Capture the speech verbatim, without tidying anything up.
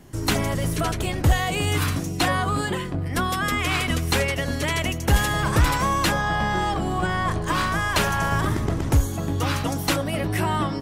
Tear this fucking place down. No, I ain't afraid to let it go. Oh, oh, oh, oh. Don't, don't tell me to calm